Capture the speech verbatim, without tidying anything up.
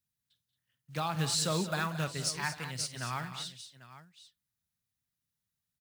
God has so bound up his happiness in ours